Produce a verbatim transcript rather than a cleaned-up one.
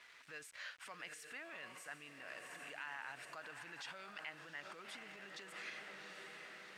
this from experience. I mean, I, I've got a village home, and when I go to the villages,